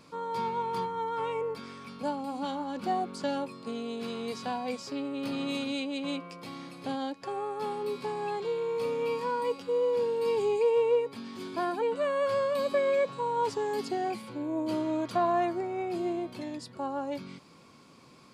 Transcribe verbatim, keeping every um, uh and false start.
The depths of peace I seek, the company I keep, and every positive fruit I reap is by